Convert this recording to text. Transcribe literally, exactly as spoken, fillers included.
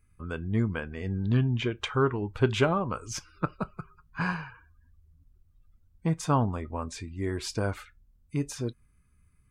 And then Newman in Ninja Turtle pajamas. It's only once a year, Steph. It's a